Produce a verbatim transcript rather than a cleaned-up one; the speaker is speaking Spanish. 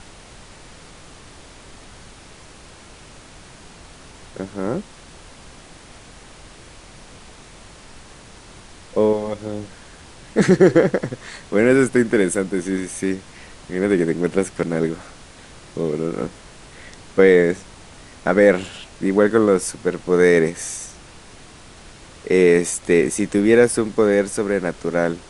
Ajá. Oh, ajá. Bueno, eso está interesante, sí, sí, sí. Imagínate que te encuentras con algo. Oh, no, no. Pues, a ver, igual con los superpoderes. Este, si tuvieras un poder sobrenatural,